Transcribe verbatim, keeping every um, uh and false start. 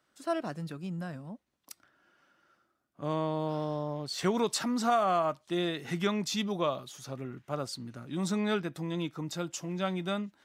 수사를 받은 적이 있나요? 어, 세월호 참사 때 해경 지부가 수사를 받았습니다. 윤석열 대통령이 검찰총장이던